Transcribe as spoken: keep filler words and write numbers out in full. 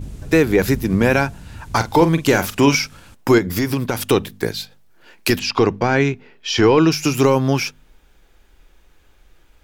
προστατεύει αυτή την μέρα ακόμη και αυτούς που εκδίδουν ταυτότητες και τους σκορπάει σε όλους τους δρόμους